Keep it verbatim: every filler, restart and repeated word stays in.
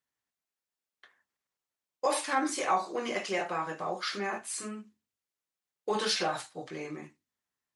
Oft haben sie auch unerklärbare Bauchschmerzen oder Schlafprobleme.